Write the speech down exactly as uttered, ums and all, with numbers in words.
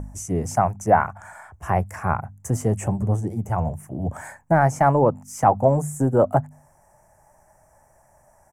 写上架、排卡，这些全部都是一条龙服务。那像如果小公司的呃